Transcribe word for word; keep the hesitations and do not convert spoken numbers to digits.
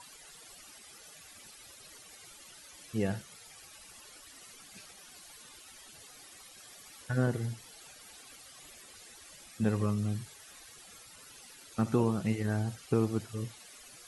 Iya. Bener. Bener banget. Orang tua, iya, betul betul.